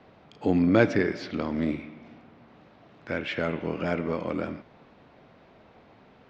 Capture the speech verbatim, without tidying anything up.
امت اسلامی در شرق و غرب عالم